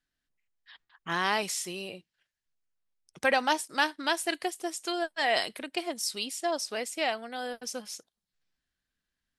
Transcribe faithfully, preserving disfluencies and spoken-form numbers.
Ay, sí. Pero más, más, más cerca estás tú de, creo que es en Suiza o Suecia, en uno de esos.